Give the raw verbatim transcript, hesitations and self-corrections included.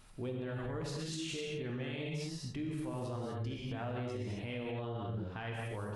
When their horses shake their manes, dew falls on the deep valleys and hail on the high forks.